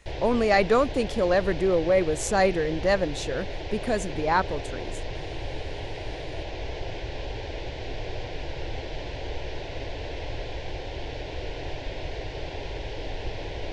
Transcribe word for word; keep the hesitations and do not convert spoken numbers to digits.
Only I don't think he'll ever do away with cider in Devonshire because of the apple trees.